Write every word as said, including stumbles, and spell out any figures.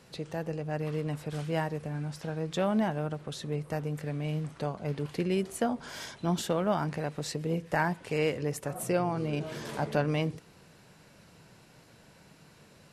Città delle varie linee ferroviarie della nostra regione, a loro possibilità di incremento ed utilizzo, non solo, anche la possibilità che le stazioni attualmente